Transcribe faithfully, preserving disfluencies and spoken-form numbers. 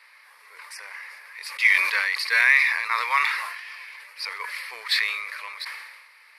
But uh, it's a dune day today, another one. So we've got fourteen kilometres.